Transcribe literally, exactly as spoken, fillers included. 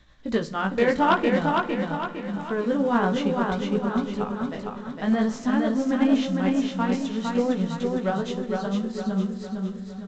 It does not bear talking of. For a little while she hoped she would not talk of it, and that a silent rumination might suffice to restore him to the relish of his own smooth.